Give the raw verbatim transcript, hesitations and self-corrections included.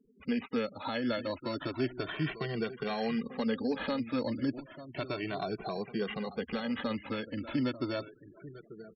Das nächste Highlight aus deutscher Sicht, das Skispringen der Frauen von der Großschanze und mit Katharina Althaus, die ja schon auf der kleinen Schanze im Teamwettbewerb